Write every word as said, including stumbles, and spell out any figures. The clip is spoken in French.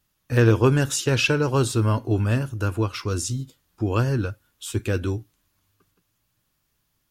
Elle remercia chaleureusement Omer d'avoir choisi, pour elle, ce cadeau.